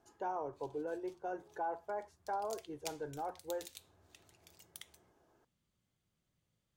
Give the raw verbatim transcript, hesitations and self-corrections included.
Tower, popularly called Carfax Tower, is on the northwest.